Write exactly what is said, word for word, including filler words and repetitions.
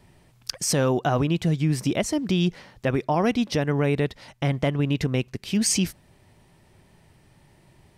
So uh, we need to use the S M D that we already generated, and then we need to make the Q C